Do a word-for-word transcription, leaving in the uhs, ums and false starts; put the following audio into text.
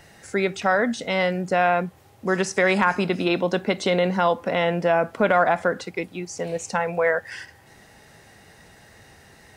free of charge. And uh, we're just very happy to be able to pitch in and help and uh, put our effort to good use in this time where